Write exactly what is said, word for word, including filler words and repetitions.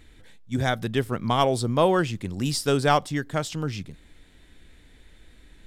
You have the different models of mowers. You can lease those out to your customers. You can